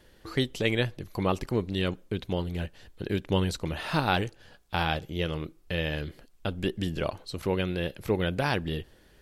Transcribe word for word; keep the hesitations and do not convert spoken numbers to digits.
skit längre. Det kommer alltid komma upp nya utmaningar. Men utmaningen som kommer här är genom eh, att bidra. Så frågan, eh, frågorna där blir: